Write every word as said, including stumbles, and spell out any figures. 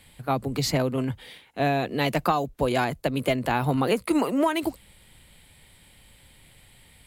kaupunkiseudun ö, näitä kauppoja, että miten tämä homma... Et kyllä mua niinku